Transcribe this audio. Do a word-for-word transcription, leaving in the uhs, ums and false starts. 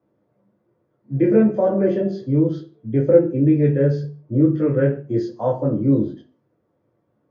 Different formulations use different indicators. Neutral red is often used.